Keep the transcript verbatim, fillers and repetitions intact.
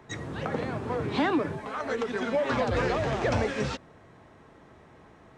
Hammer. Hey, look, before we gotta go, we gotta make this